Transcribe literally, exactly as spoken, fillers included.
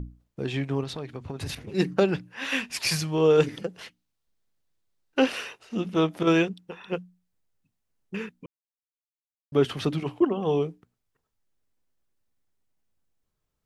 Bah, j'ai eu une relation avec ma prof d'espagnol. Excuse-moi, ça me fait un peu rire. Bah, je trouve ça toujours cool, hein, en vrai.